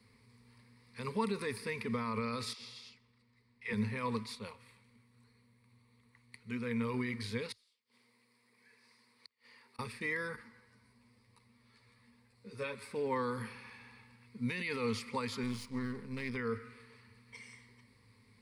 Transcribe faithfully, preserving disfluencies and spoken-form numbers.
And what do they think about us in hell itself? Do they know we exist? I fear that for many of those places, we're neither